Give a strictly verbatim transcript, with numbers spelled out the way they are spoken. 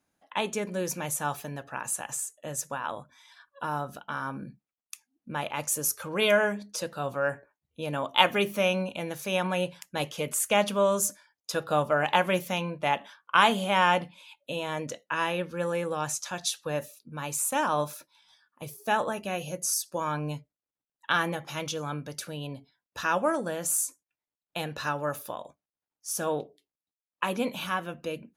I did lose myself in the process as well of um, my ex's career took over, you know, everything in the family. My kids' schedules took over everything that I had. And I really lost touch with myself. I felt like I had swung on the pendulum between powerless and powerful. So I didn't have a big